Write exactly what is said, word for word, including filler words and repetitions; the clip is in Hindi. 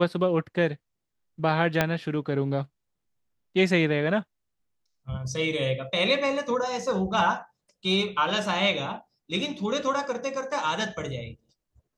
सुबह सुबह उठकर बाहर जाना शुरू करूंगा। ये सही रहेगा ना? हाँ, सही रहेगा। पहले पहले थोड़ा ऐसा होगा कि आलस आएगा, लेकिन थोड़े थोड़ा करते करते आदत पड़ जाएगी।